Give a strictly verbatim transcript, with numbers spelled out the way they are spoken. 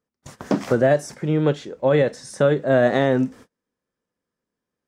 But that's pretty much all you have to tell you, uh, and